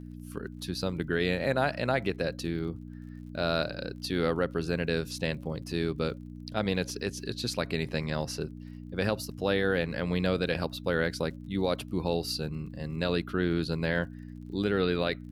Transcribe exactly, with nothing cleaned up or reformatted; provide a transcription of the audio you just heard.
for to some degree, and I and I get that too, uh, to a representative standpoint too. But I mean, it's it's it's just like anything else. It, if it helps the player, and, and we know that it helps player X, like you watch Pujols and and Nelly Cruz, and they're literally like